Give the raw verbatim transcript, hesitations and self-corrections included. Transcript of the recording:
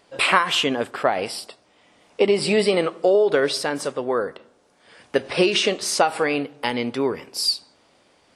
passion of Christ, it is using an older sense of the word, the patient suffering and endurance.